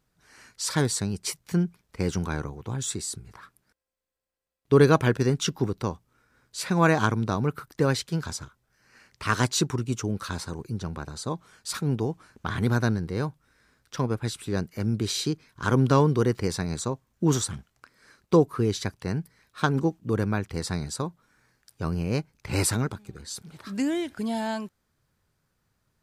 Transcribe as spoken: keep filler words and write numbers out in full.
사회성이 짙은 대중가요라고도 할 수 있습니다. 노래가 발표된 직후부터 생활의 아름다움을 극대화시킨 가사, 다 같이 부르기 좋은 가사로 인정받아서 상도 많이 받았는데요. 천구백팔십칠 년 엠비씨 아름다운 노래 대상에서 우수상, 또 그해 시작된 한국 노랫말 대상에서 영예의 대상을 받기도 했습니다. 늘 그냥